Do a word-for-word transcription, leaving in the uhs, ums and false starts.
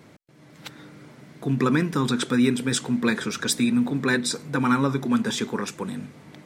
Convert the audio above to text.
Complementa els expedients més complexos que estiguin incomplets demanant la documentació corresponent.